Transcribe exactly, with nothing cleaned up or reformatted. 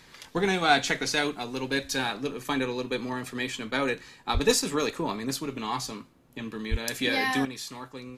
We're going to uh, check this out a little bit, uh, find out a little bit more information about it. Uh, but this is really cool. I mean, this would have been awesome in Bermuda if you yeah. do any snorkeling.